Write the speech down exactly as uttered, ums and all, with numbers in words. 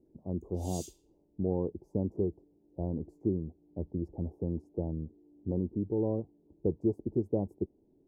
I'm perhaps more eccentric and extreme at these kind of things than many people are. But just because that's the